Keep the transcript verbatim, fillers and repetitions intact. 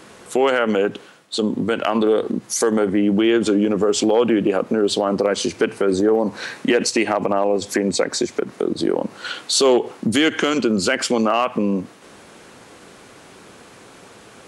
vorher mit, so mit anderen Firmen wie Waves oder Universal Audio, die hatten nur zweiunddreißig Bit Version, jetzt die haben alles vierundsechzig Bit Version. So, wir könnten in sechs Monaten